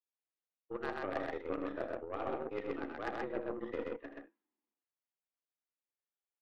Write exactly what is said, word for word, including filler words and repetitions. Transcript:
Una classe conceptual és una classe de concepte.